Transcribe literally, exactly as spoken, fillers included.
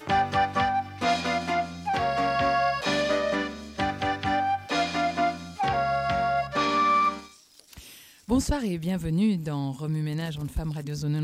Bonsoir et bienvenue dans Remue Ménage entre femmes Radio Zone